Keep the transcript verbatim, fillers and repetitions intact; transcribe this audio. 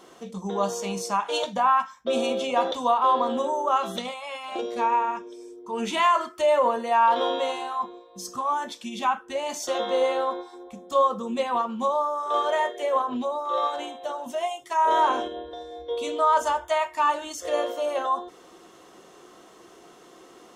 Rua sem saída, me rende a tua alma nua, vem cá. Congela o teu olhar no meu, esconde que já percebeu que todo meu amor é teu amor, então vem cá, que nós até Caio escreveu.